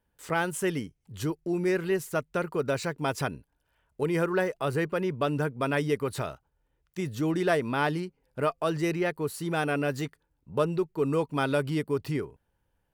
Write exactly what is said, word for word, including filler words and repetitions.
फ्रान्सेली, जो उमेरले सत्तरको दशकमा छन्, उनीहरूलाई अझै पनि बन्धक बनाइएको छ, ती जोडीलाई माली र अल्जेरियाको सिमानानजिक बन्दुकको नोकमा लगिएको थियो।